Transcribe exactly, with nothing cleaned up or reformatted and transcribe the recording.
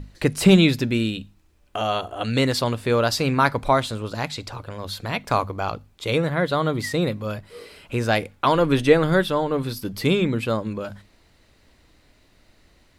continues to be uh, a menace on the field. I seen Michael Parsons was actually talking a little smack talk about Jalen Hurts. I don't know if you've seen it, but he's like, I don't know if it's Jalen Hurts, I don't know if it's the team or something, but